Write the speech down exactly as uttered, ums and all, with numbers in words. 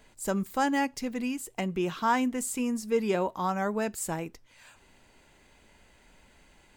some fun activities, and behind-the-scenes video on our website.